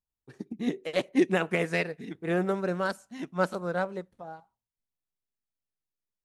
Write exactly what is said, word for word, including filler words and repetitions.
Eh, no puede ser, pero es un nombre más, más adorable para...